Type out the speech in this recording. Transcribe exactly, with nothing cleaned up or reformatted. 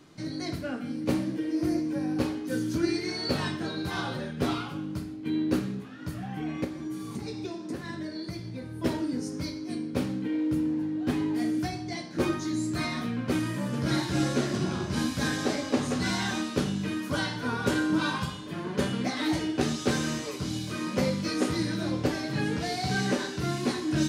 Just treat it like a lollipop. Take your time and lick it before you stick it, and make that coochie snap, crack or pop. You gotta make it snap, crack or pop. Hey, make it feel the way it's made.